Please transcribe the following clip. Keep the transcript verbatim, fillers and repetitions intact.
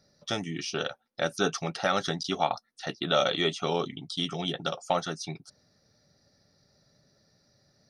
证据是来自从太阳神计划采集的月球陨击熔岩的放射性。